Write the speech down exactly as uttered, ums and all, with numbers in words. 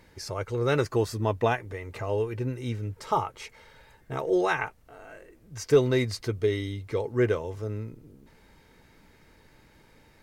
cycle. And then, of course, there's my black bean coal that we didn't even touch. Now, all that uh, still needs to be got rid of, and